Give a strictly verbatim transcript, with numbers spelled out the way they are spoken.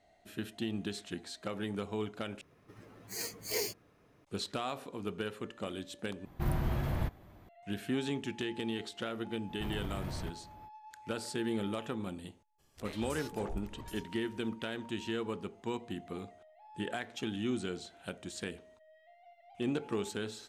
fifteen districts covering the whole country. The staff of the Barefoot College spent refusing to take any extravagant daily allowances, thus saving a lot of money. But more important, it gave them time to hear what the poor people, the actual users, had to say. In the process,